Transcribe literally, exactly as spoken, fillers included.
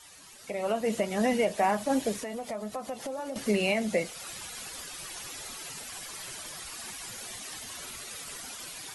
Creo los diseños desde casa, entonces lo que hago es pasárselo a los clientes.